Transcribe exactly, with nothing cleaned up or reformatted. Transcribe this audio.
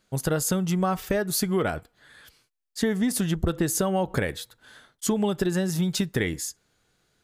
Demonstração de má-fé do segurado. Serviço de proteção ao crédito. Súmula trezentos e vinte e três.